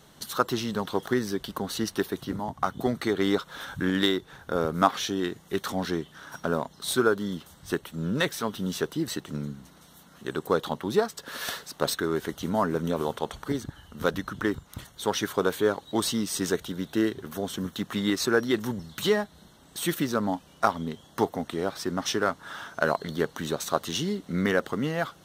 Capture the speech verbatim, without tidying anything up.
stratégie d'entreprise qui consiste effectivement à conquérir les euh, marchés étrangers. Alors, cela dit, c'est une excellente initiative, c'est une... il y a de quoi être enthousiaste, c'est parce que effectivement l'avenir de votre entreprise va décupler son chiffre d'affaires, aussi ses activités vont se multiplier. Cela dit, êtes-vous bien suffisamment armé pour conquérir ces marchés-là? Alors, il y a plusieurs stratégies, mais la première,